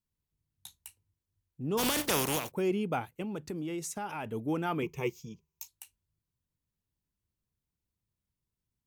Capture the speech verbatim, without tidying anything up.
Noman dauro akwai riba in mutum ya yi sa'a da gona mai taki.